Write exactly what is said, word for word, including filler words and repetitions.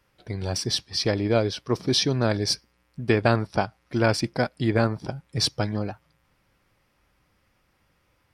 En las especialidades profesionales de danza clásica y danza española.